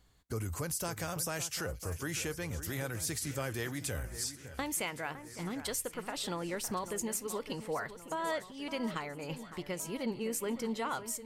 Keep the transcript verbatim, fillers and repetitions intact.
Go to quince.com slash trip for free shipping and three sixty-five day returns. I'm Sandra, and I'm just the professional your small business was looking for. But you didn't hire me because you didn't use LinkedIn Jobs.